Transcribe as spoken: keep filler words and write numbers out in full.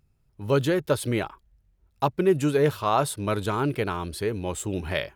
وجہ تسمیہ: اپنے جزءِ خاص مرجان کے نام سے موسوم ہے۔